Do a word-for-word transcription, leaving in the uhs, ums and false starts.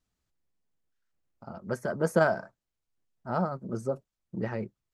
آه، بس بس اه بالظبط، دي حقيقة.